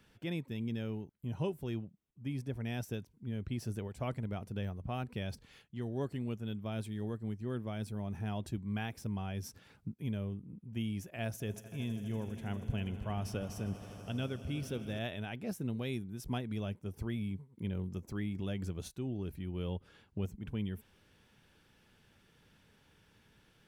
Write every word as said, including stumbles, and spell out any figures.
like anything, you know, you know, hopefully these different assets, you know, pieces that we're talking about today on the podcast, you're working with an advisor, you're working with your advisor on how to maximize, you know, these assets in your retirement planning process. And another piece of that, and I guess in a way, this might be like the three, you know, the three legs of a stool, if you will, with between your